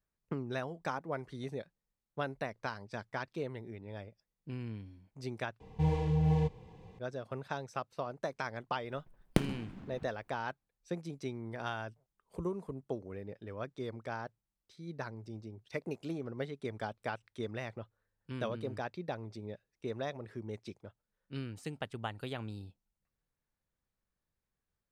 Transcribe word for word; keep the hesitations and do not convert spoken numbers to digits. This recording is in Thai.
แล้วการ์ด One Piece เนี่ยมันแตกต่างจากการ์ดเกมอย่างอื่นยังไงอืมจริงการ์ดก็จะค่อนข้างซับซ้อนแตกต่างกันไปเนาะในแต่ละการ์ดซึ่งจริงๆอ่าคุณรุ่นคุณปู่เลยเนี่ยหรือว่าเกมการ์ดที่ดังจริงๆเทคนิคลี่มันไม่ใช่เกมการ์ดการ์ดเกมแรกเนาะแต่ว่าเกมการ์ดที่ดังจริงเนี่ยเกมแรกมันคือ Magic เนาะอืมซึ่งปัจจุบันก็ยังมี